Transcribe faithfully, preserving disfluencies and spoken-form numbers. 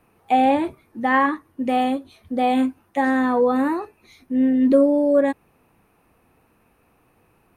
é da de de Tauã, Duran